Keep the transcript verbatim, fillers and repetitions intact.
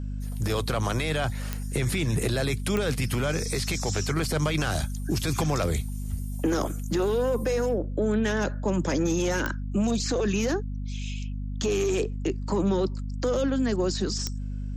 de otra manera. En fin, la lectura del titular es que Ecopetrol está envainada. ¿Usted cómo la ve? No, yo veo una compañía muy sólida que, como todos los negocios